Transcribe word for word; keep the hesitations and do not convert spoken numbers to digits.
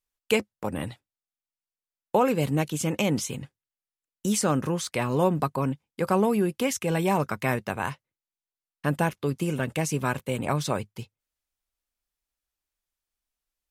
Kepponen. Oliver näki sen ensin. Ison ruskean lompakon, joka lojui keskellä jalkakäytävää. Hän tarttui Tildan käsivarteen ja osoitti.